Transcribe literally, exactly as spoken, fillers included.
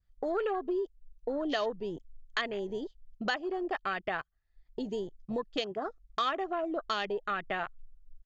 ఊలోబి ఊలౌబి అనేది బహిరంగ ఆట, ఇది ముఖ్యంగా ఆడవాళ్ళు ఆడే ఆట.